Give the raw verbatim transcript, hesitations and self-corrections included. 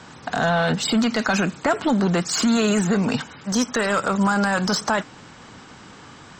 Всі діти кажуть, тепло буде цієї зими. Діти в мене достатньо